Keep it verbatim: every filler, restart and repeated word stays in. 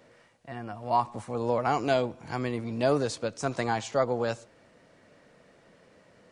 and uh, walk before the Lord. I don't know how many of you know this, but something I struggle with